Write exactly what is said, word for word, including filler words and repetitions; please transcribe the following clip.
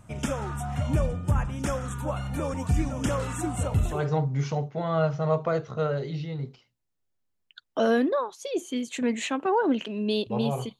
Par exemple, du shampoing, ça va pas être euh, hygiénique. Euh, non, si, c'est, tu mets du shampoing, ouais, mais, mais, Bah mais c'est voilà.